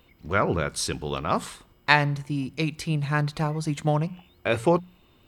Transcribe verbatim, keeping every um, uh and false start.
Well, that's simple enough. And the eighteen hand towels each morning? Uh, for